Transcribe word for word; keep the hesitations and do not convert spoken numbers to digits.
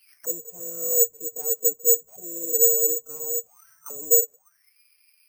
until two thousand thirteen when I um, was